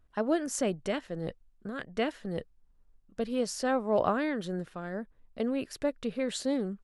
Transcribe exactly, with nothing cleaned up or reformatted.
I wouldn't say definite, not definite, but he has several irons in the fire, and we expect to hear soon.